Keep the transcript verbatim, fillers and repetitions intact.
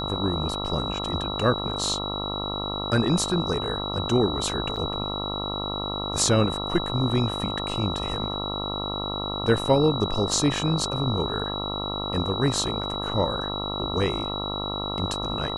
the room was plunged into darkness. An instant later, a door was heard to open. The sound of quick-moving feet came to him. There followed the pulsations of a motor and the racing of a car away into the night.